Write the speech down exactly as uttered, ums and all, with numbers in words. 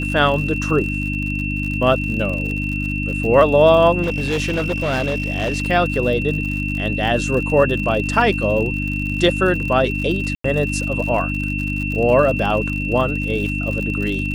found the truth. But no. Before long, the position of the planet, as calculated and as recorded by Tycho, differed by eight minutes of arc, or about one-eighth of a degree.